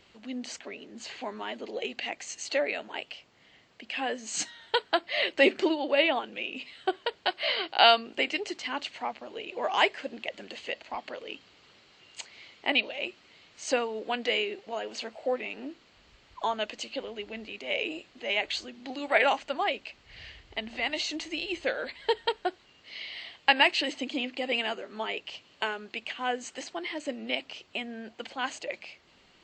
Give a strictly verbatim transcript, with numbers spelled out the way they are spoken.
windscreens for my little Apex stereo mic, because they blew away on me. um, they didn't attach properly, or I couldn't get them to fit properly. Anyway, so one day while I was recording, on a particularly windy day, they actually blew right off the mic and vanished into the ether. I'm actually thinking of getting another mic, um, because this one has a nick in the plastic.